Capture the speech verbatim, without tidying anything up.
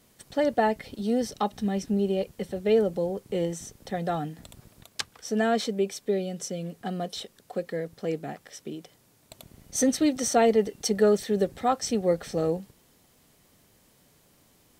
Playback use optimized media if available is turned on. So now I should be experiencing a much quicker playback speed. Since we've decided to go through the proxy workflow,